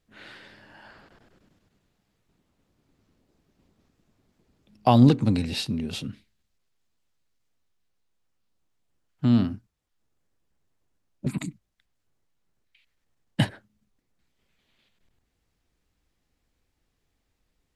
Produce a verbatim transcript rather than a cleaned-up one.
Anlık mı gelişsin diyorsun? Hmm.